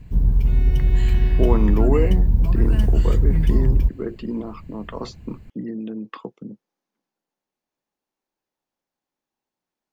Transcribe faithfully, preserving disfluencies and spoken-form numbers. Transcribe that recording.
Hohenlohe den Oberbefehl über die nach Nordosten fliehenden Truppen.